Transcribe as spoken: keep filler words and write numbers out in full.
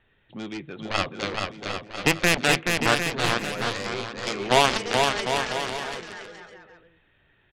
movies as well. So, um, Dick Van Dyke was a long, long, long, long